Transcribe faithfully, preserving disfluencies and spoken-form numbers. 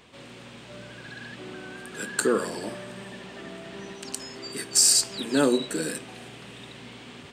the girl, it's no good.